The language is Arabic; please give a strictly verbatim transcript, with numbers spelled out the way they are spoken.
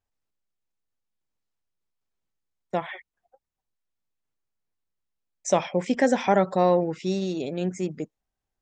صح. صح، وفي كذا حركة، وفي ان انت